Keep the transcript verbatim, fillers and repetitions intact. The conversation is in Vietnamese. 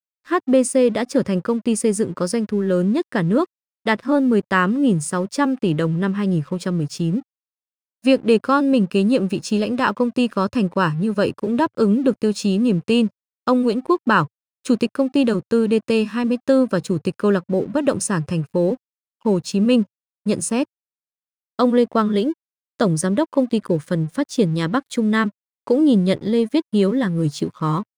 hát bê xê đã trở thành công ty xây dựng có doanh thu lớn nhất cả nước, đạt hơn mười tám nghìn sáu trăm tỷ đồng năm hai nghìn không trăm mười chín. Việc để con mình kế nhiệm vị trí lãnh đạo công ty có thành quả như vậy cũng đáp ứng được tiêu chí niềm tin. Ông Nguyễn Quốc Bảo, Chủ tịch Công ty Đầu tư đê tê hai mươi tư và Chủ tịch Câu lạc bộ Bất động sản thành phố Hồ Chí Minh, nhận xét. Ông Lê Quang Lĩnh, Tổng Giám đốc Công ty Cổ phần Phát triển Nhà Bắc Trung Nam, cũng nhìn nhận Lê Viết Hiếu là người chịu khó.